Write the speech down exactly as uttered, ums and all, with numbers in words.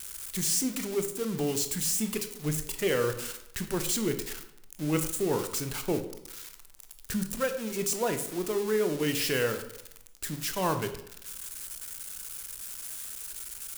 To seek it with thimbles, to seek it with care, to pursue it with forks and hope, to threaten its life with a railway share, to charm it